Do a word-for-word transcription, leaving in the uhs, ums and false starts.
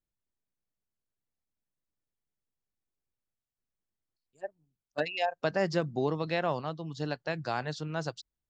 यार भाई यार, पता है जब बोर वगैरह हो ना तो मुझे लगता है गाने सुनना सबसे